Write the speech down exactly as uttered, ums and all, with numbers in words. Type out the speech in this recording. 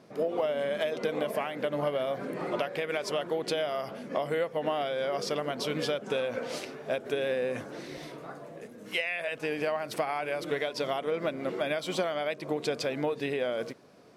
Brug af al den erfaring, der nu har været. Og der kan Kevin altså være god til at, at høre på mig, også selvom han synes, at, at ja, det, det var hans far, det har sgu ikke altid ret vel, men, men jeg synes, at han har været rigtig god til at tage imod det her.